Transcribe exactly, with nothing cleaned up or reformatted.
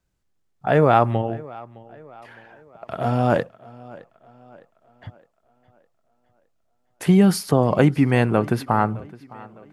ايوه يا عم هو. آه. في يا اسطى اي بي مان لو تسمع عنه.